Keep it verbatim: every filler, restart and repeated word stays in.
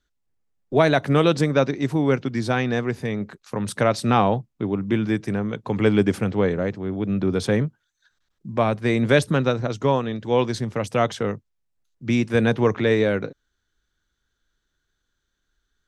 while acknowledging that if we were to design everything from scratch now, we will build it in a completely different way, right? We wouldn't do the same. But the investment that has gone into all this infrastructure, be it the network layer,